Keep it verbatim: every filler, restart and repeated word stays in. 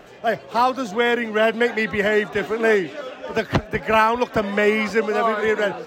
Like, how does wearing red make me behave differently? But the, the ground looked amazing with everybody in red.